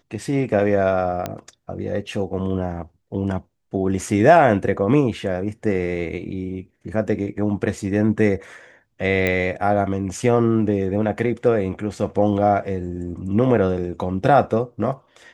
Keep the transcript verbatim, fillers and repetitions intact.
que sí, que había, había hecho como una, una publicidad, entre comillas, ¿viste? Y fíjate que, que un presidente eh, haga mención de, de una cripto e incluso ponga el número del contrato, ¿no?